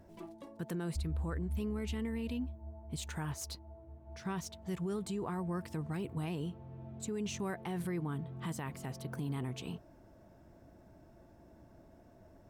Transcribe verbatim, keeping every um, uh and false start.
But the most important thing we're generating is trust. Trust that we'll do our work the right way to ensure everyone has access to clean energy.